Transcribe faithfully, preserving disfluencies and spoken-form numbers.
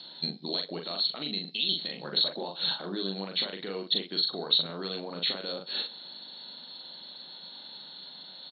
like with us, I mean, in anything, we're just like, well, I really want to try to go take this course, and I really want to try to